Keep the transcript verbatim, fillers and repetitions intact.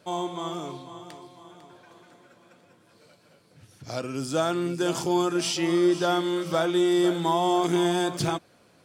فرزند خورشیدم ولی ماه تم